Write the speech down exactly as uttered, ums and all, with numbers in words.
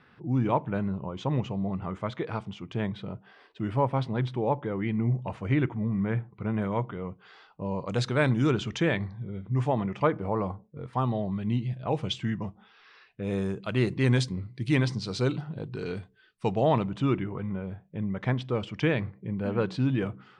ude i oplandet og i sommerhusområden har vi faktisk ikke haft en sortering, så, så vi får faktisk en rigtig stor opgave i nu at få hele kommunen med på den her opgave. Og, og der skal være en yderligere sortering. Øh, nu får man jo tre beholdere øh, fremover med ni affaldstyper, øh, og det, det, er næsten, det giver næsten sig selv, at øh, for borgerne betyder det jo en, øh, en markant større sortering, end der har været tidligere,